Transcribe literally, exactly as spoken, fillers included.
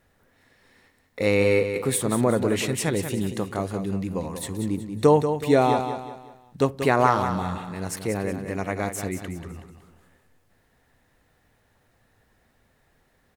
E questo amore adolescenziale è finito a causa di un divorzio, quindi doppia, doppia lama nella schiena del, della ragazza di turno.